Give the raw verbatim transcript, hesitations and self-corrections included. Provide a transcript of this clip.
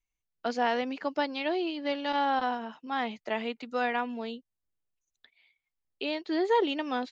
O sea, de mis compañeros y de las maestras, y tipo era muy... Y entonces salí nomás.